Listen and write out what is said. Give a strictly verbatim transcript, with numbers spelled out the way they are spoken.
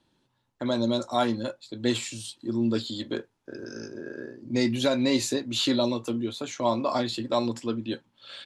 hemen hemen aynı işte beş yüz yılındaki gibi e, ne düzen neyse bir şiirle anlatabiliyorsa şu anda aynı şekilde anlatılabiliyor.